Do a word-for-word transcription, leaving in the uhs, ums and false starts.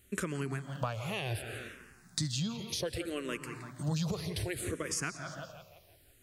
income only went by half, did you start taking on, like, were you working twenty-four by seven?